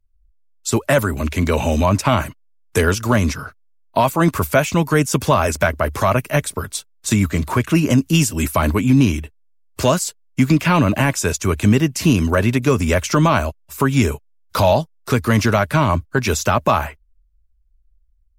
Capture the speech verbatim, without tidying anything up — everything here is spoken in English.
so everyone can go home on time. There's Grainger, offering professional-grade supplies backed by product experts so you can quickly and easily find what you need. Plus, you can count on access to a committed team ready to go the extra mile for you. Call, click Grainger dot com, or just stop by.